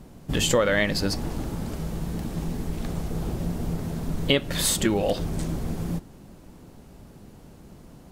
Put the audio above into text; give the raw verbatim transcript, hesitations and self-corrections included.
destroy their anuses. Imp stool.